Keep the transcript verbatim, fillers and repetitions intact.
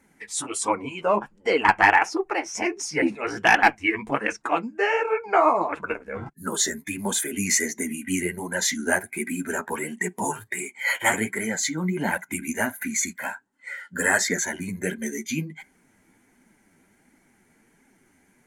Su sonido delatará su presencia y nos dará tiempo de escondernos. Nos sentimos felices de vivir en una ciudad que vibra por el deporte, la recreación y la actividad física. Gracias al Inder Medellín,